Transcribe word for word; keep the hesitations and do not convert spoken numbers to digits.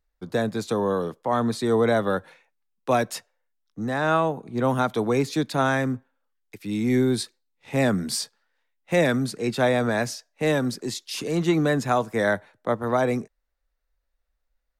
the dentist or a pharmacy or whatever. But now you don't have to waste your time if you use Hims. Hims, H I M S, Hims is changing men's healthcare by providing